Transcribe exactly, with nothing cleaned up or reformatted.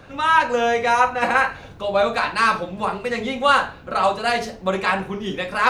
มากเลยครับนะฮะก็ไว้โอกาสหน้าผมหวังเป็นอย่างยิ่งว่าเราจะได้บริการคุณอีกนะครับ